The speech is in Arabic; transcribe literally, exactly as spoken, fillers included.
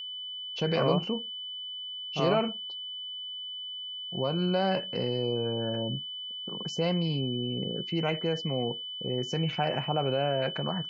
تشابي اه. الونسو، اه. جيرارد، ولا آه سامي، في لعيب كده اسمه آه سامي ح- حلبة، ده كان واحد